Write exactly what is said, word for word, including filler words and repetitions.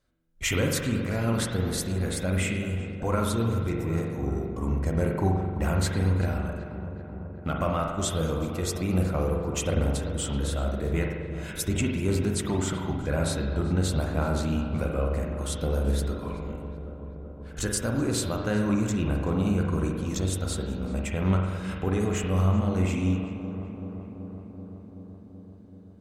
Švédský král Sten Sture starší porazil v bitvě u Brunkeberku dánského krále. Na památku svého vítězství nechal roku čtrnáct osmdesát devět vztyčit jezdeckou sochu, která se dodnes nachází ve velkém kostele ve Stockholmu. Představuje svatého Jiří na koni jako rytíře s taseným mečem, pod jehož nohama leží